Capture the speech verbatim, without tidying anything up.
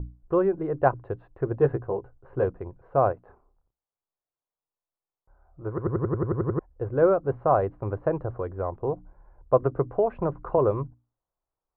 brilliantly adapted to the difficult sloping site. The roof is lower at the sides than the center, for example, but the proportion of column